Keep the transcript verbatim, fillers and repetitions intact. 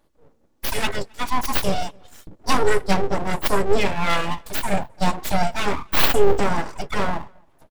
他们他说自己用了原本的专业啊，就是研究到新的一个